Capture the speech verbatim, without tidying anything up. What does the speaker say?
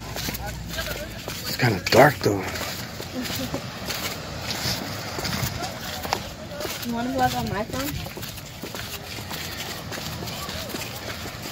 It's kind of dark though. You want to vlog on my phone?